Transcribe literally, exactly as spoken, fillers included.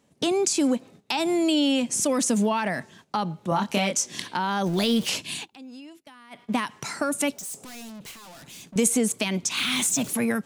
into any source of water, a bucket, a lake, and you've got that perfect spraying power. This is fantastic for your